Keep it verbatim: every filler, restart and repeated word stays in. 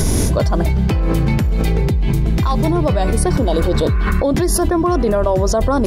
কথা নাই আপোনাৰ বাবে আহিছে সোণালী সুযোগ ঊনত্ৰিশ ছেপ্টেম্বৰত দিনৰ ন বজাৰ পৰা